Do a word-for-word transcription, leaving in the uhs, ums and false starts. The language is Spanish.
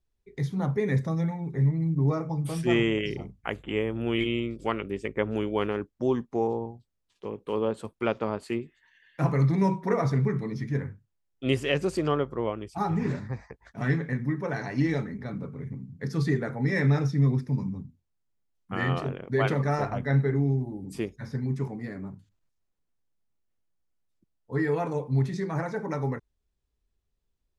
Es una pena estando en un, en un lugar con tanta riqueza. Sí, aquí es muy, bueno, dicen que es muy bueno el pulpo, to- todos esos platos así. Ah, pero tú no pruebas el pulpo ni siquiera. Ni, si- eso sí no lo he probado ni Ah, siquiera. mira. A mí el pulpo a la gallega me encanta, por ejemplo. Eso sí, la comida de mar sí me gusta un montón. De Ah, hecho, vale. de hecho Bueno, pues acá, acá aquí, en Perú sí. se hace mucho comida de mar. Oye, Eduardo, muchísimas gracias por la conversación.